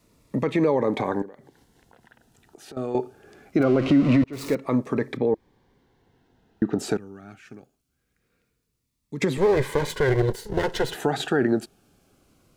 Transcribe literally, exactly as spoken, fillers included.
but you know what I'm talking about. So, you know, like you, you just get unpredictable, you consider rational, which is really frustrating. And it's not just frustrating, it's